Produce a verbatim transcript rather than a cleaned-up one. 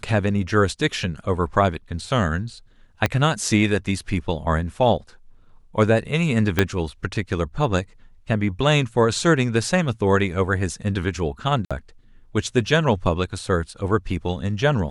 have any jurisdiction over private concerns, I cannot see that these people are in fault, or that any individual's particular public can be blamed for asserting the same authority over his individual conduct, which the general public asserts over people in general.